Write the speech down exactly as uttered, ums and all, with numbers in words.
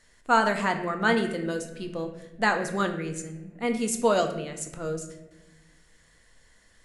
Father had more money than most people, that was one reason, and he spoiled me, I suppose.